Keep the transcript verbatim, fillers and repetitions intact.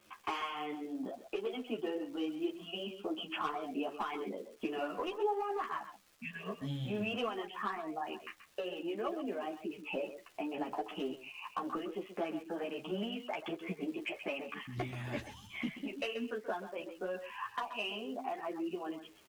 And even if you don't win, you at least want to try and be a finalist, you know, or even a runner-up, you know. Mm. You really want to try and, like, hey, you know, when you're writing a text and you're like, okay, I'm going to study so that at least I get seventy percent. Yeah. You aim for something. So I aimed and I really wanted to